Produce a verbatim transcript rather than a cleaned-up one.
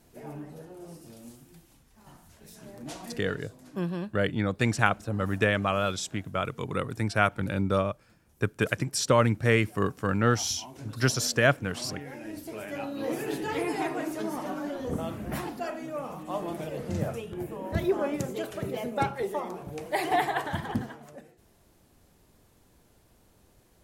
scarier, mm-hmm. right? You know, things happen to them every day. I'm not allowed to speak about it, but whatever, things happen. And uh, the, the, I think the starting pay for, for a nurse, just a staff nurse, is like